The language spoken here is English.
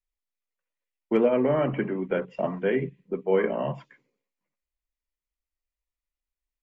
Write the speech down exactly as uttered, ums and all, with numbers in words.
Will I learn to do that someday? The boy asked.